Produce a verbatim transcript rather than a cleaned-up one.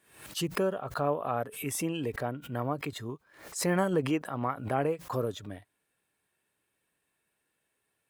ᱪᱤᱛᱟᱹᱨ ᱟᱸᱠᱟᱣ ᱟᱨ ᱤᱥᱤᱱ ᱞᱮᱠᱟᱱ ᱱᱟᱣᱟ ᱠᱤᱪᱷᱩ ᱥᱮᱬᱟ ᱞᱟᱹᱜᱤᱫ ᱟᱢᱟᱜ ᱫᱟᱲᱮ ᱠᱷᱚᱨᱚᱪ ᱢᱮ᱾